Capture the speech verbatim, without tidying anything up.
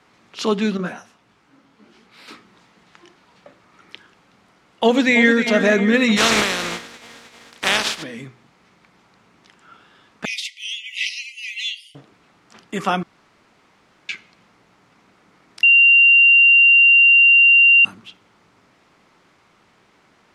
So do the math. Over the years, I've had many young men ask me, Pastor Bob, if I'm